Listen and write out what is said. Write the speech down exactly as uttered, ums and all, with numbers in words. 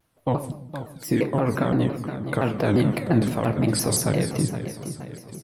of the organic, Cartelic and Farming Society.